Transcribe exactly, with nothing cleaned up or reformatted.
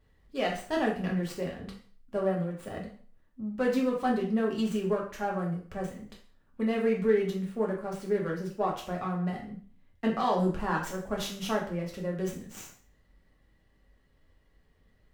Yes, that I can understand, the landlord said. But you will find it no easy work travelling at present, when every bridge and ford across the rivers is watched by armed men, and all who pass are questioned sharply as to their business.